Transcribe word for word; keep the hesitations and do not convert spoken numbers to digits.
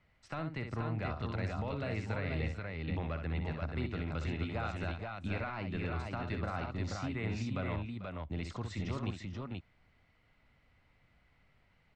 Stante prolungato tra Hezbollah e Israele, i bombardamenti al tappeto, l'invasione di Gaza, i raid dello Stato ebraico in Siria e in Libano negli scorsi giorni